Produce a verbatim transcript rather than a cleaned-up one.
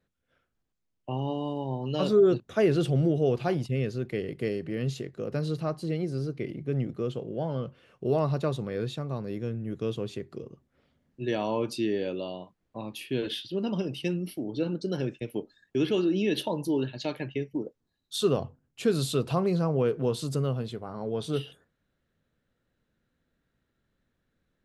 哦，他那是他也是从幕后，他以前也是给给别人写歌，但是他之前一直是给一个女歌手，我忘了我忘了她叫什么，也是香港的一个女歌手写歌的。了解了啊，确实，因为他们很有天赋，我觉得他们真的很有天赋。有的时候就音乐创作还是要看天赋的。是的，确实是汤令山我，我是真的很喜欢啊，我是